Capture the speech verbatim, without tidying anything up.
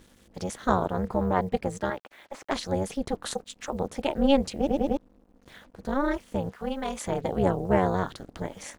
It is hard on Comrade Bickersdyke, especially as he took such trouble to get me into it. But I think we may say that we are well out of the place.